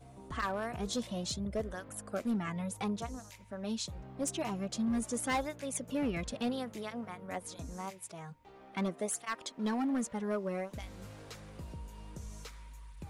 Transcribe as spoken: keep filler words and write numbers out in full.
Power, education, good looks, courtly manners, and general information, Mister Egerton was decidedly superior to any of the young men resident in Lansdale, and of this fact no one was better aware than